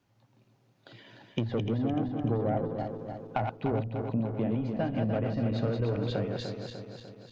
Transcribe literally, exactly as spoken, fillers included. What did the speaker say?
En Sorbona, Godard actúa como pianista en varias emisoras de Buenos Aires.